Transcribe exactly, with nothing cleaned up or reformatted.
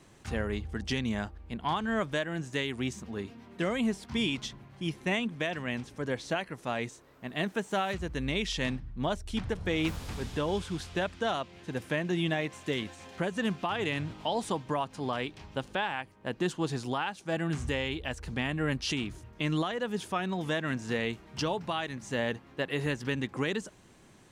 Terry, Virginia, in honor of Veterans Day recently. During his speech, he thanked veterans for their sacrifice and emphasized that the nation must keep the faith with those who stepped up to defend the United States. President Biden also brought to light the fact that this was his last Veterans Day as Commander-in-Chief. In light of his final Veterans Day, Joe Biden said that it has been the greatest